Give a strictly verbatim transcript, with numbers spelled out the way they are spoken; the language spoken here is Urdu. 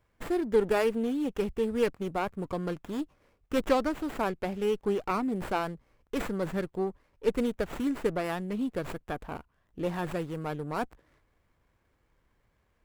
پھر درگاائو نے یہ کہتے ہوئے اپنی بات مکمل کی کہ چودہ سو سال پہلے کوئی عام انسان اس مظہر کو اتنی تفصیل سے بیان نہیں کر سکتا تھا، لہٰذا یہ معلومات